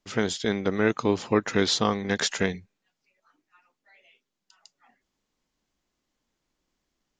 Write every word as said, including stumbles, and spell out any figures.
referenced in the Miracle Fortress song Next Train.